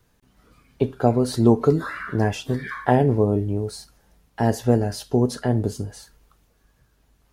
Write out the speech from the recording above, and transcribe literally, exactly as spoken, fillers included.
It covers local, national and world news, as well as sports and business.